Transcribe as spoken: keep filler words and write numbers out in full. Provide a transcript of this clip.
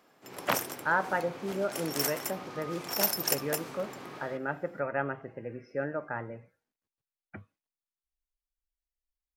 Ha aparecido en diversas revistas y periódicos, además de programas de televisión locales.